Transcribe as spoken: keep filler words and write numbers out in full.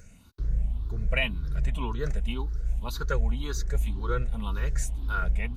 Comprèn, a títol orientatiu, les categories que figuren en l'annex a aquest